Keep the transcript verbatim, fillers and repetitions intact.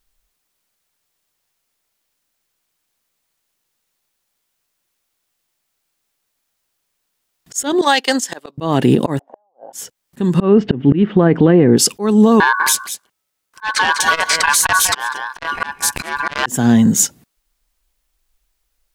Some lichens have a body or thallus composed of leaf-like layers or lobes. Designs.